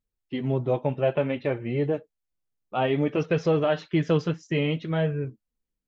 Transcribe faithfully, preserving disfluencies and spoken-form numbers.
que mudou completamente a vida. Aí muitas pessoas acham que isso é o suficiente, mas